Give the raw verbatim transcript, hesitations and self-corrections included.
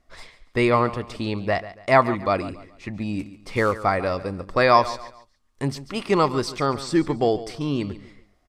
They aren't a team that everybody should be terrified of in the playoffs. And speaking of this term Super Bowl team,